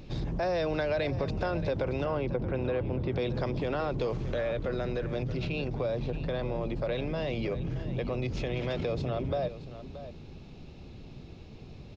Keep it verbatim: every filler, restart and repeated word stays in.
È una gara importante per noi per prendere punti per il campionato, eh, per l'Under venticinque cercheremo di fare il meglio, le condizioni meteo sono avverse.